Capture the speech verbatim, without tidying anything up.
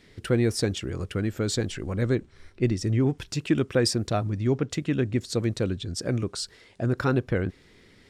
the twentieth century or the twenty-first century, whatever it is, in your particular place and time, with your particular gifts of intelligence and looks, and the kind of parent,